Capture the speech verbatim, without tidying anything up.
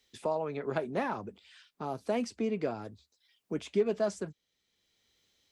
following it right now, but uh, thanks be to God, which giveth us the